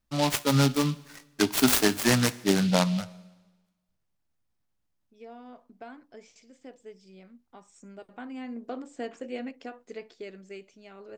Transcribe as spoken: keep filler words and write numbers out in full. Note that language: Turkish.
mı hoşlanıyordun yoksa sebze yemeklerinden mi? Ya ben aşırı sebzeciyim aslında. Ben yani bana sebzeli yemek yap direkt yerim. Zeytinyağlı ve